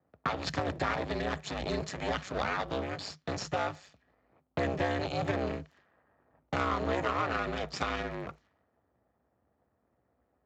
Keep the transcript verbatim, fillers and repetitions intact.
I was kind of diving actually into the actual albums and stuff. And then even um, later on on that time,